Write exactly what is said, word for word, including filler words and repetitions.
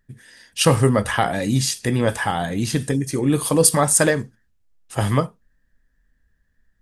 شهر ما تحققيش، التاني ما تحققيش، التالت يقول لك خلاص مع السلامة. فاهمة؟